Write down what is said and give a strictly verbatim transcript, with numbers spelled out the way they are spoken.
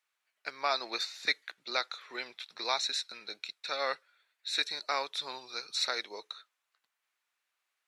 A man with thick black rimmed glasses and a guitar sitting out on the sidewalk.